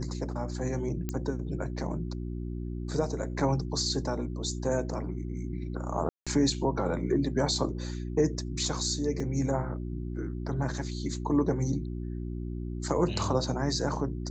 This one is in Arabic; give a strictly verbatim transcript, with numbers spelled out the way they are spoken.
انت كده عارفه هي مين، فادتني الاكونت. فتحت الاكونت، بصيت على البوستات، على ال- على الفيسبوك، على اللي بيحصل. لقيت شخصيه جميله، دمها خفيف، كله جميل. فقلت مم. خلاص انا عايز اخد